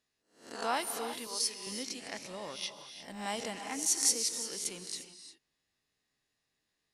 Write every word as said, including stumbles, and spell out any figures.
The guy thought he was a lunatic at large and made an unsuccessful attempt to